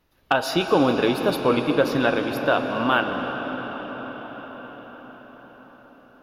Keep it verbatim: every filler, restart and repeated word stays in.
así como entrevistas políticas en la revista Man.